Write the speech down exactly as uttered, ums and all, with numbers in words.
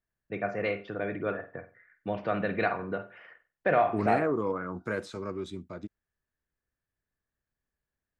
dei caserecci, tra virgolette, molto underground. Però, Un sai, euro è un prezzo proprio simpatico.